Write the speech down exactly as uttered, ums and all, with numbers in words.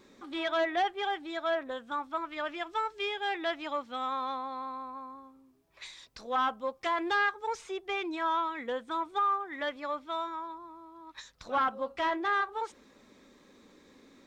Vire le, vire, vire, le vent, vent, vire, vire, vent, vire, le, vire au vent. Trois beaux canards vont s'y baignant, le vent, vent, le, vire au vent. Trois beaux canards vont s'y